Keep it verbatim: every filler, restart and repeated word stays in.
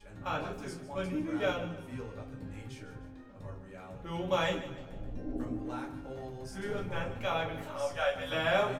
อ่านหนังสือวันนี้หรือยังรู้ไหมเรื่องนั้นกลายเป็นข่าวใหญ่ไปแล้ว